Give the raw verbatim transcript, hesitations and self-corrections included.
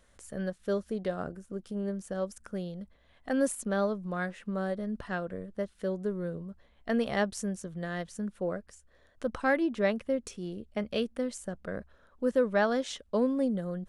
and the filthy dogs licking themselves clean, and the smell of marsh mud and powder that filled the room, and the absence of knives and forks, the party drank their tea and ate their supper with a relish only known